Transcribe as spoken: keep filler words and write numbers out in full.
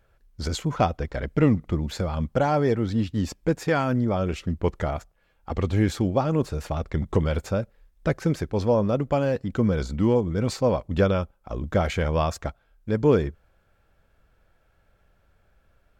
Ze sluchátek a reproduktorů se vám právě rozjíždí speciální vánoční podcast. A protože jsou Vánoce svátkem komerce, tak jsem si pozval nadupané e-commerce duo Miroslava Uďana a Lukáše Havláska, neboli